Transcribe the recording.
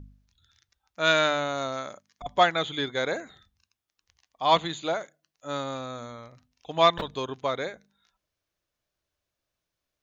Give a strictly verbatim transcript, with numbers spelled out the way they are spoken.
அப்பா என்ன சொல்லியிருக்காரு, ஆஃபீஸில் குமார்னு ஒருத்தர் இருப்பார்,